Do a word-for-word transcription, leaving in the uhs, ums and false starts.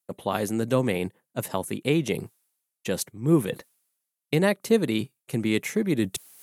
applies in the domain of healthy aging. Just move it. Inactivity can be attributed to